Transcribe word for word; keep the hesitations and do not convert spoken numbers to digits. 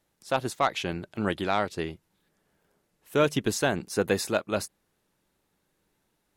satisfaction and regularity. thirty percent said they slept less